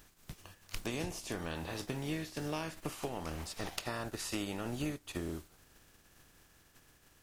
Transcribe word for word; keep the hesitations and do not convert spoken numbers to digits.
The instrument has been used in live performance and can be seen on YouTube.